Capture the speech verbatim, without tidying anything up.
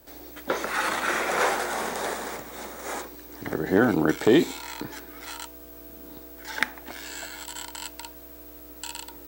Over here and repeat.